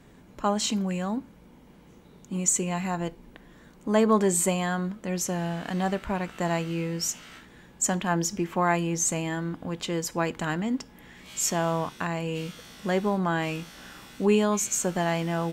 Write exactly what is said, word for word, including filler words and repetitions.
polishing wheel. You see I have it labeled as Zam. There's a, another product that I use sometimes before I use Zam, which is White Diamond. So I label my wheels so that I know